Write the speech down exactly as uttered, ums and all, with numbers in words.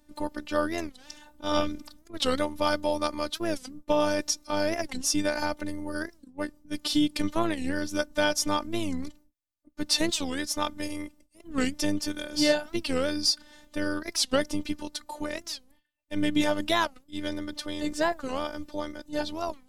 corporate jargon, um, which I don't vibe all that much with, but I, I can see that happening where what the key component here is that that's not being, potentially it's not being baked into this, yeah. because they're expecting people to quit and maybe have a gap even in between exactly. uh, employment yeah. as well.